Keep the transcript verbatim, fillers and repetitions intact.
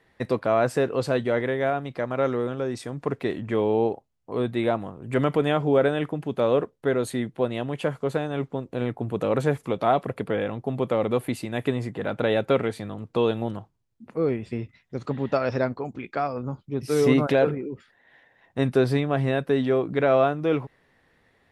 Me tocaba hacer, o sea, yo agregaba mi cámara luego en la edición porque yo, eh, digamos, yo me ponía a jugar en el computador, pero si ponía muchas cosas en el, pu- en el computador se explotaba porque pues, era un computador de oficina que ni siquiera traía torre, sino un todo en uno. Uy, sí, los computadores eran complicados, ¿no? Yo tuve Sí, uno de esos claro. y uf. Entonces imagínate yo grabando el juego